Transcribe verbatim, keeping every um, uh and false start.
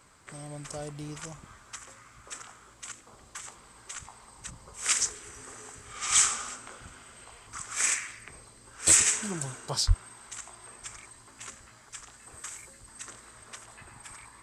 naman tayo dito. Lumagpas.